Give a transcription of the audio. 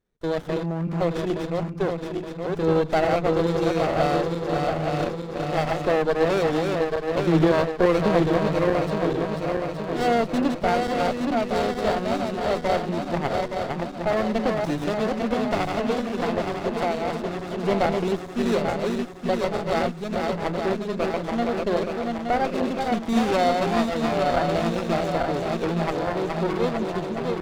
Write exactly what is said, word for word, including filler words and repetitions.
তো তারা কিন্তু কারণ দেখো যেসব তারা কিন্তু